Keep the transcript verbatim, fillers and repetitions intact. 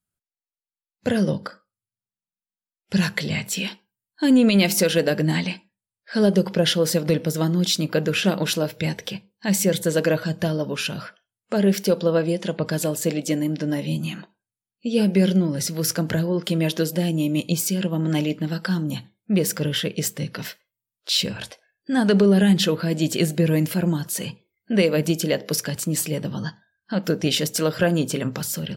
Пролог. Проклятие. Они меня все же догнали. Холодок прошелся вдоль позвоночника, душа ушла в пятки, а сердце загрохотало в ушах. Порыв теплого ветра показался ледяным дуновением. Я обернулась в узком проулке между зданиями и серого монолитного камня, без крыши и стыков. Черт, надо было раньше уходить из бюро информации, да и водителя отпускать не следовало. А тут еще с телохранителем поссорился.